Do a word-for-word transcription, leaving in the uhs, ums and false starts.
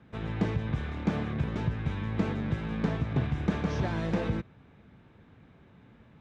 Shining.